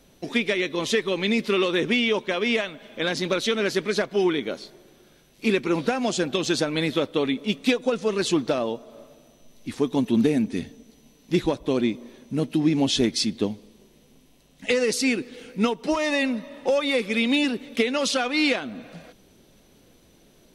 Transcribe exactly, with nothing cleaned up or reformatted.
Mujica y el Consejo de Ministros los desvíos que habían en las inversiones de las empresas públicas. Y le preguntamos entonces al ministro Astori, ¿y qué, cuál fue el resultado? Y fue contundente. Dijo Astori, no tuvimos éxito. Es decir, no pueden hoy esgrimir que no sabían.